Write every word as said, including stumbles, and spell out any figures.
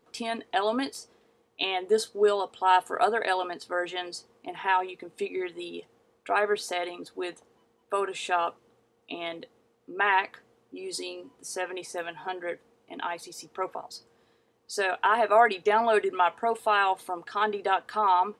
ten elements, and this will apply for other Elements versions and how you configure the driver settings with Photoshop and Mac using the seventy-seven hundred and I C C profiles. So I have already downloaded my profile from Conde dot com,